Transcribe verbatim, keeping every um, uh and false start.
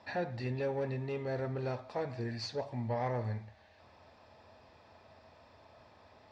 Ḥaddin lawan-nni mi ara mlaqan deg leswaq n Waɛraben.